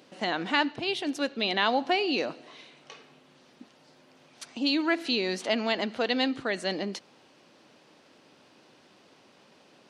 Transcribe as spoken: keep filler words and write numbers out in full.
him, "Have patience with me, and I will pay you." He refused and went and put him in prison until